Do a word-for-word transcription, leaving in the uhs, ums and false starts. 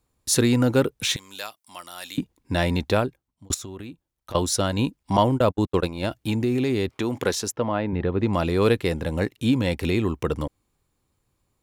Srinagar, Shimla, Manali, Nainital, Mussoorie, Kausani, mount Abu തുടങ്ങിയ ഇന്ത്യയിലെ ഏറ്റവും പ്രശസ്തമായ നിരവധി മലയോര കേന്ദ്രങ്ങൾ ഈ മേഖലയിൽ ഉൾപ്പെടുന്നു.